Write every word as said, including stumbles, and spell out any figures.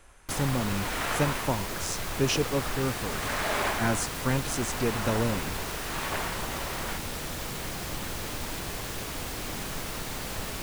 some money, sent Fox, Bishop of Hereford, as Francis did Boleyn.